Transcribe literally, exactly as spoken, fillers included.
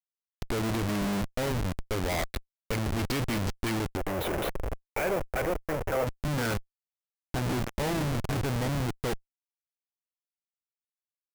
W W E owned The Rock, and we did need to see with the losers. I don't, I don't think John Cena has his own type of money.